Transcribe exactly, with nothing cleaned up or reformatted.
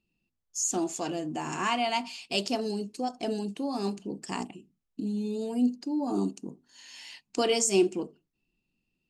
São fora da área, né? É que é muito, é muito amplo, cara. Muito amplo. Por exemplo.